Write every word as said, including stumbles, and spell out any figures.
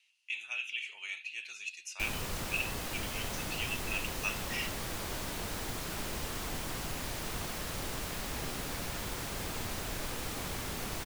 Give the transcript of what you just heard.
Inhaltlich orientierte sich die Zeitschrift an dem aktuellen Satireblatt Punch.